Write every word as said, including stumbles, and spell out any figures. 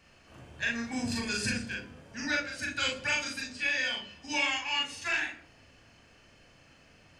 and removed from the system. You represent those brothers in jail who are on strike.